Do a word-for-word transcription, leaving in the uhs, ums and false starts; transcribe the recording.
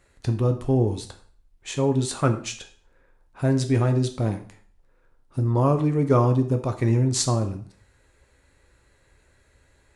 Then Blood paused, shoulders hunched, hands behind his back, and mildly regarded the buccaneer in silence.